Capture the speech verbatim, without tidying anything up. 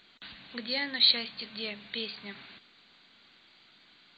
Где оно счастье, где? Песня.